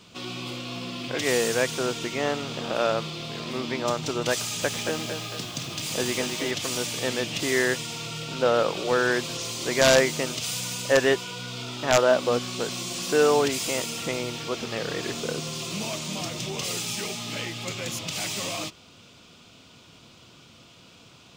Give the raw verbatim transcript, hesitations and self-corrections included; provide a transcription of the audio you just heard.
Okay, back to this again. Uh, moving on to the next section. As you can see from this image here, the words, the guy can edit how that looks, but still he can't change what the narrator says. Mark my words, you'll pay for this, Kakarot.